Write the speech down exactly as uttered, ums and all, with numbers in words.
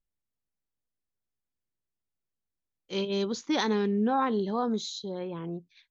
إيه، بصي انا من النوع اللي هو مش يعني